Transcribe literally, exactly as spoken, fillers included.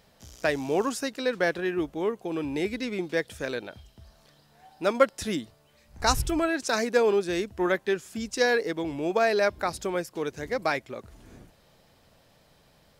তাই মোটরসাইকেলের ব্যাটারির উপর কোনো নেগেটিভ ইম্প্যাক্ট ফেলে না। নাম্বার থ্রি, কাস্টমারের চাহিদা অনুযায়ী প্রোডাক্টের ফিচার এবং মোবাইল অ্যাপ কাস্টমাইজ করে থাকে বাইক লক।